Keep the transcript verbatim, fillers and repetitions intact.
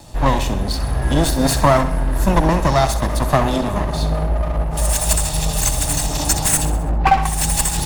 equations used to describe fundamental aspects of our universe.